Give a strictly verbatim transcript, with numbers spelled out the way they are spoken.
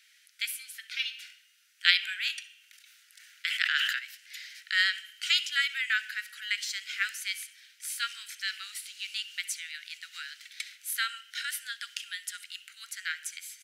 This is the Tate Library and Archive. Um, Tate Library and Archive collection houses some of the most unique material in the world. Some personal documents of important artists,